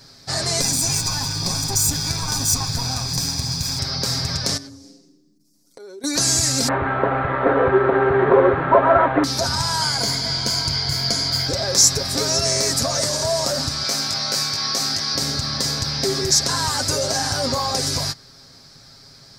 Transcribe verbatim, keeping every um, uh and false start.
Este fölét hajol, és átölel majd.